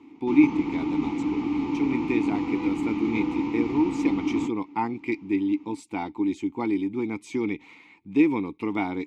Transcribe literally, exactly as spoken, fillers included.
politica a Damasco. C'è un'intesa anche tra Stati Uniti e Russia, ma ci sono anche degli ostacoli sui quali le due nazioni devono trovare